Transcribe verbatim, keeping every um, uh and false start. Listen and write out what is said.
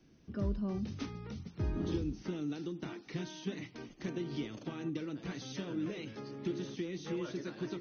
沟通。政策懒懂打瞌睡，看得眼花缭乱太受累，读着学习实在枯燥